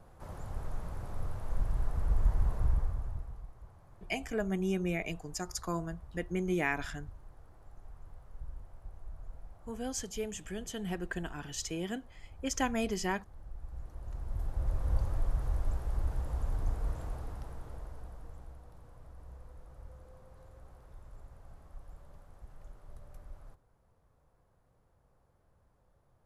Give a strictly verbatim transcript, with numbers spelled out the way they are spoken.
Op geen enkele manier meer in contact komen met minderjarigen. Hoewel ze James Brunson hebben kunnen arresteren, is daarmee de zaak